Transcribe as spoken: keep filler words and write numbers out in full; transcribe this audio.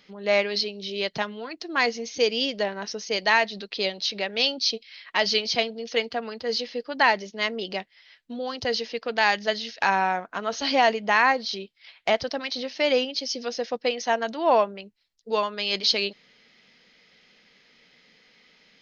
mulher hoje em dia está muito mais inserida na sociedade do que antigamente, a gente ainda enfrenta muitas dificuldades, né, amiga? Muitas dificuldades. A, dif- a- a nossa realidade é totalmente diferente se você for pensar na do homem. O homem, ele chega